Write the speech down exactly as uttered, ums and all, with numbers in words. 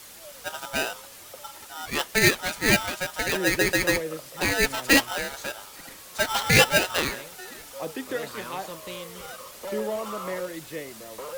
I think they're actually hot. Something. They were on the Mary J, bro.